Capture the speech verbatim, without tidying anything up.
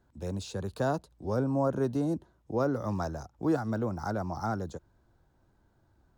بين الشركات والموردين والعملاء، ويعملون على معالجة